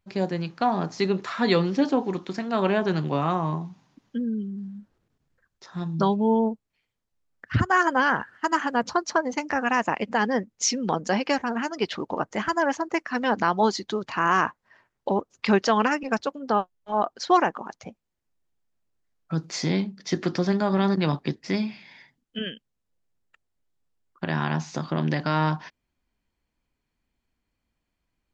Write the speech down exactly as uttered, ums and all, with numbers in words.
해야 되니까 지금 다 연쇄적으로 또 생각을 해야 되는 거야. 음, 참. 너무 하나하나, 하나하나 천천히 생각을 하자. 일단은 집 먼저 해결을 하는 게 좋을 것 같아. 하나를 선택하면 나머지도 다, 어, 결정을 하기가 조금 더 수월할 것 같아. 그렇지. 집부터 생각을 하는 게 맞겠지? 응, 그래, 알았어. 그럼 내가